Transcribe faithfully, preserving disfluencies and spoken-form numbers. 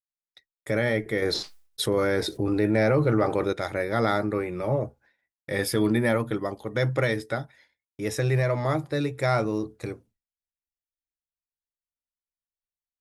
Cree que es- eso es un dinero que el banco te está regalando y no. Ese es un dinero que el banco te presta y es el dinero más delicado que el-